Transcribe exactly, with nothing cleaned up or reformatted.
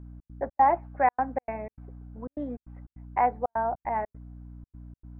The best ground bears weeds as well as